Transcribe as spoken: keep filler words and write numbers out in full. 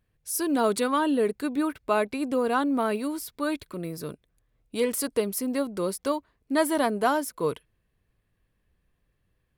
سُہ نوجوان لڑکہٕ بیوٗٹھ پارٹی دوران مایوس پٲٹھۍ کُنُے زوٚن ییٚلہ سُہ تٔمۍ سٕنٛدیو دوستو نظر انداز کوٚر۔